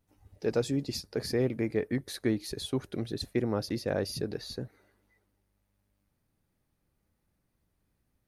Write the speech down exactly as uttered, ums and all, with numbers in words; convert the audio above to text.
Teda süüdistatakse eelkõige ükskõikses suhtumises firma siseasjadesse.